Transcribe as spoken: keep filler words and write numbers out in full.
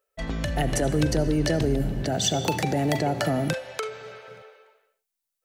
at w w w dot chocolate cabana dot com.